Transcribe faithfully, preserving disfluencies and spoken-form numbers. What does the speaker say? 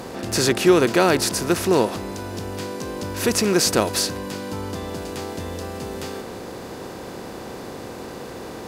to secure the guides to the floor. Fitting the stops.